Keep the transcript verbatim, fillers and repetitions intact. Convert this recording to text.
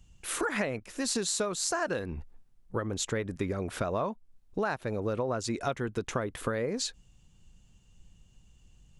"Frank, this is so sudden," remonstrated the young fellow, laughing a little as he uttered the trite phrase.